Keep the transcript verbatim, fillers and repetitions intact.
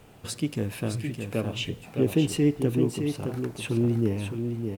Qui avait fait un super marché. Il a fait une série de tableaux comme ça, sur le linéaire.